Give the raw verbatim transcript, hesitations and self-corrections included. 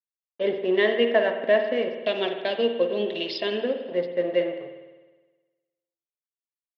El final de cada frase está marcado por un glissando descendente.